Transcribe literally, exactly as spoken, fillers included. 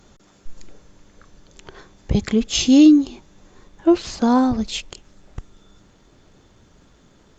приключения русалочки